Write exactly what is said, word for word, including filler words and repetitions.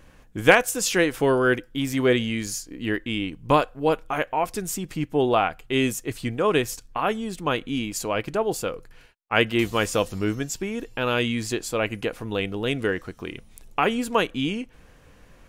That's the straightforward, easy way to use your E. But what I often see people lack is, if you noticed, I used my E so I could double soak. I gave myself the movement speed, and I used it so that I could get from lane to lane very quickly. I use my E